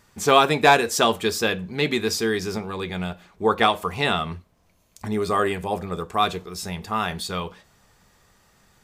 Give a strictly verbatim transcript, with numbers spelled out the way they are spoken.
So I think that itself just said maybe this series isn't really going to work out for him. And he was already involved in another project at the same time. So